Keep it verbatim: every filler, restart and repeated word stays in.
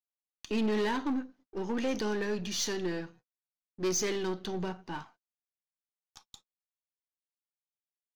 Une larme roulait dans l'œil du sonneur, mais elle n'en tomba pas.